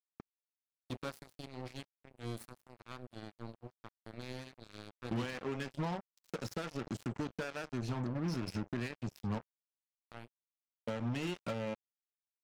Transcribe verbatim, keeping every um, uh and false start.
pas censé manger plus de cinq cents grammes de viande rouge par semaine. Euh, ouais, de... honnêtement, ça, ça je, ce quota-là de viande rouge, je connais effectivement. Ouais. Euh, mais euh,